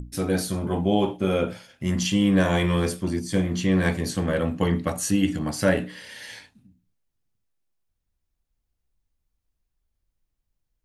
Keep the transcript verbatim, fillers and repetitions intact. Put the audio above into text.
adesso un robot in Cina, in un'esposizione in Cina che insomma era un po' impazzito, ma sai,